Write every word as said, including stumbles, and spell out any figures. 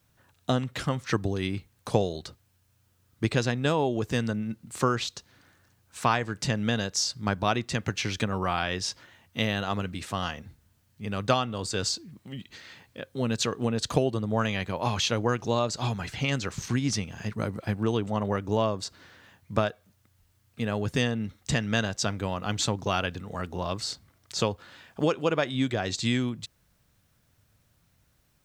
uncomfortably cold. Because I know within the first five or ten minutes, my body temperature is going to rise and I'm going to be fine. You know, Dawn knows this. When it's when it's cold in the morning, I go, oh, should I wear gloves? Oh, my hands are freezing. I, I, I really want to wear gloves. But, you know, within ten minutes, I'm going, I'm so glad I didn't wear gloves. So what what about you guys? Do you